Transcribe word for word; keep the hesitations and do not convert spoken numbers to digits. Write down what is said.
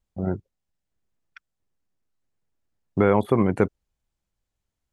Ouais. Bah, en soi, mais t'as